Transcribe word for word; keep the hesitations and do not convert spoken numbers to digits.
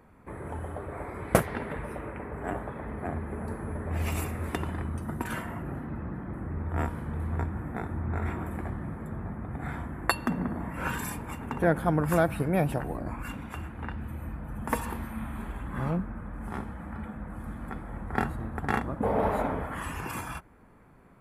这样看不出来平面效果呀。嗯。